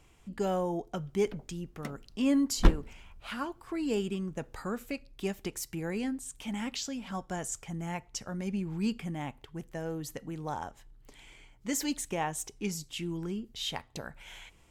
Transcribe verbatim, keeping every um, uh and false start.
go a bit deeper into how creating the perfect gift experience can actually help us connect or maybe reconnect with those that we love. This week's guest is Julie Schechter.